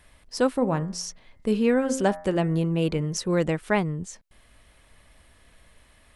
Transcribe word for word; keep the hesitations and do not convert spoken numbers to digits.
So for once, the heroes left the Lemnian maidens who were their friends.